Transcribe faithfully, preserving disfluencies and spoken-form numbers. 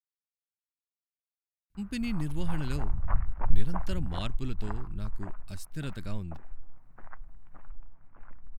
Company నిర్వహణలో నిరంతర మార్పులతో నాకు అస్థిరతగా ఉంది.